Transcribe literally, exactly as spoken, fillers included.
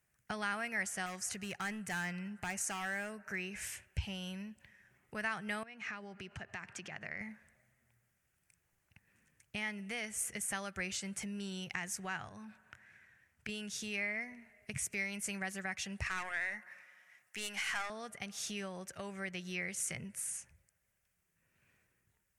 allowing ourselves to be undone by sorrow, grief, pain, without knowing how we'll be put back together. And this is celebration to me as well. Being here, experiencing resurrection power, being held and healed over the years since.